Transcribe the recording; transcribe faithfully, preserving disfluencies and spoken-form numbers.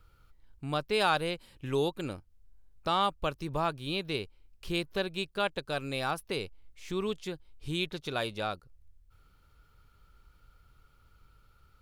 मते हारे लोक न, तां प्रतिभागियें दे खेतर गी घट्ट करने आस्तै शुरू च हीट चलाई जाह्‌ग।